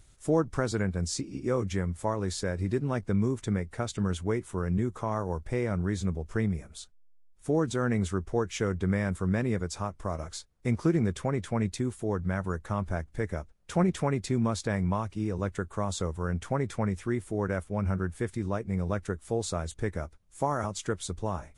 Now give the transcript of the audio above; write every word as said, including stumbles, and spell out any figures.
Ford president and C E O Jim Farley said he didn't like the move to make customers wait for a new car or pay unreasonable premiums. Ford's earnings report showed demand for many of its hot products, including the twenty twenty-two Ford Maverick compact pickup, twenty twenty-two Mustang Mach-E electric crossover and twenty twenty-three Ford F one fifty Lightning electric full-size pickup, far outstripped supply.